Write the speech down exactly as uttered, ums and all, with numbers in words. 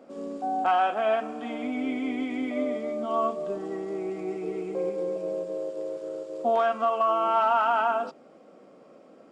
at ending of day, when the last